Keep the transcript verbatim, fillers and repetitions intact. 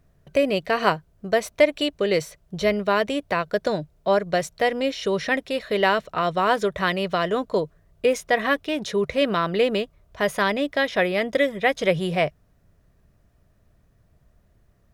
ते ने कहा, बस्तर की पुलिस, जनवादी ताक़तों, और बस्तर में शोषण के ख़िलाफ़ आवाज़ उठाने वालों को, इस तरह के झूठे मामले में, फंसाने का षड्यंत्र रच रही है.